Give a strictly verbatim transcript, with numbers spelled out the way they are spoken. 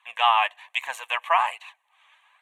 God because of their pride.